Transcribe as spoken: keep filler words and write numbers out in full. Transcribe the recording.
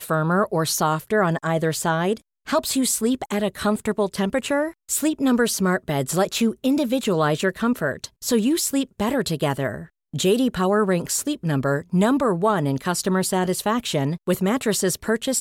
firmer or softer on either side, helps you sleep at a comfortable temperature. Sleep Number Smart Beds let you individualize your comfort, so you sleep better together. J D Power ranks Sleep Number number one in customer satisfaction with mattresses purchased